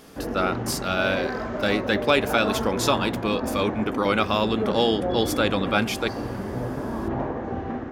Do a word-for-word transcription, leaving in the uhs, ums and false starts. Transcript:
that uh, they they played a fairly strong side, but Foden, De Bruyne, Haaland all all stayed on the bench. They